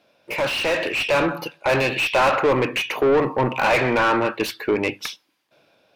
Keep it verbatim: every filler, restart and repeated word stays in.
Cashett stammt eine Statue mit Thron und Eigenname des Königs.